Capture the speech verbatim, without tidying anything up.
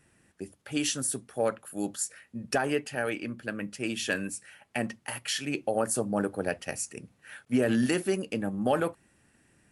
with patient support groups, dietary implementations, and actually also molecular testing. We are living in a molecular